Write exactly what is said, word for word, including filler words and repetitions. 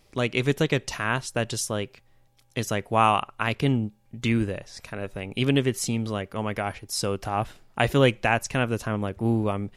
like if it's like a task that just like is like, wow, I can do this kind of thing, even if it seems like, oh my gosh, it's so tough. I feel like that's kind of the time I'm like, ooh, I'm